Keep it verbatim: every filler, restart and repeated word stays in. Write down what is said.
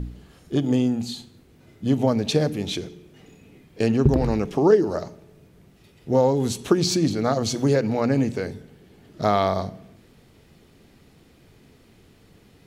it means you've won the championship and you're going on the parade route. Well, it was preseason. Obviously, we hadn't won anything. Uh,